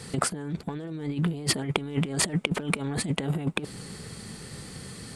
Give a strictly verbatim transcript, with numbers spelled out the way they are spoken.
Excellent. Honor Magic V S Ultimate Real Set Triple Camera Setup fifty